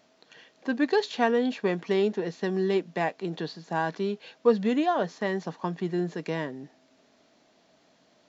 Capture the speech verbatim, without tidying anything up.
The biggest challenge when planning to assimilate back into society was building up a sense of confidence again